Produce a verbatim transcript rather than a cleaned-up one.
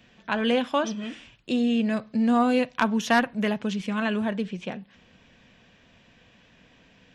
a lo lejos uh-huh. y no, no abusar de la exposición a la luz artificial.